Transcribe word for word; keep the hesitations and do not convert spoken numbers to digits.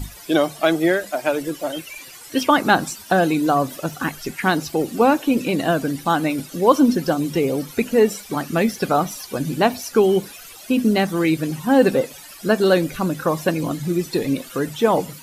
you know, I'm here. I had a good time. Despite Matt's early love of active transport, working in urban planning wasn't a done deal because, like most of us, when he left school, he'd never even heard of it, let alone come across anyone who was doing it for a job.